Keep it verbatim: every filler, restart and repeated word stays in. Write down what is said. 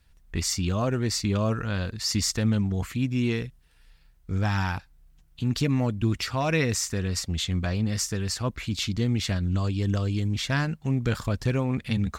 بسیار بسیار سیستم مفیدیه و اینکه ما دوچار استرس میشیم و این استرس ها پیچیده میشن، لایه لایه میشن، اون به خاطر اون انک...